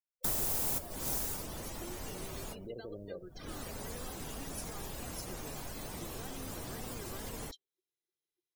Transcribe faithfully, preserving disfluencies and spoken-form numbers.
Developed over time.